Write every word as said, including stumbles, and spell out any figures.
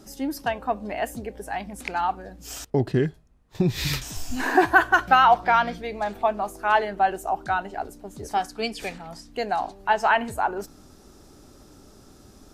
Streams reinkommt, mir Essen gibt, ist eigentlich ein Sklave. Okay. War auch gar nicht wegen meinem Freund in Australien, weil das auch gar nicht alles passiert. Das war das Greenscreen-Haus. Genau. Also eigentlich ist alles